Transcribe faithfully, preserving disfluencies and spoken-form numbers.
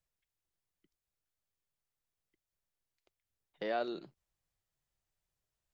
هي ال...